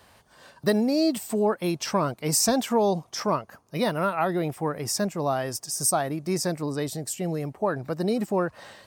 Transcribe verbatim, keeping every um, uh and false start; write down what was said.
The need for a trunk, a central trunk. Again, I'm not arguing for a centralized society. Decentralization is extremely important, but the need for